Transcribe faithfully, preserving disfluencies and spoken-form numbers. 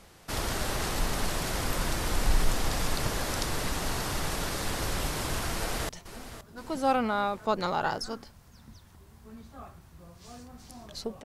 Kako je Zorana podnela razvod? Super.